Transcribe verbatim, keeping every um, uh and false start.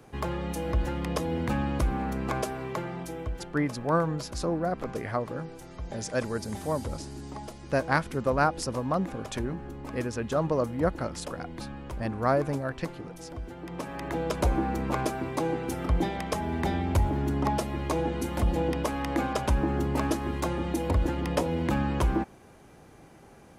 It breeds worms so rapidly, however, as Edwards informed us, that after the lapse of a month or two, it is a jumble of yucca scraps and writhing articulates.